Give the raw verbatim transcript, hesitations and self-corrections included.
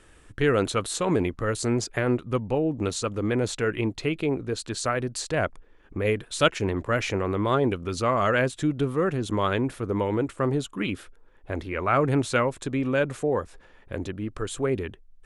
appearance of so many persons and the boldness of the minister in taking this decided step made such an impression on the mind of the Tsar as to divert his mind for the moment from his grief, and he allowed himself to be led forth and to be persuaded.